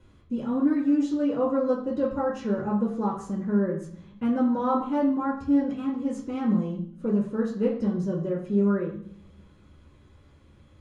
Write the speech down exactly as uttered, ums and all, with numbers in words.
The owner usually overlooked the departure of the flocks and herds, and the mob had marked him and his family for the first victims of their fury.